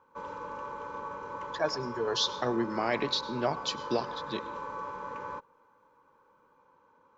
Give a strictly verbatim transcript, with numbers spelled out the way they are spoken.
Passengers are reminded not to block the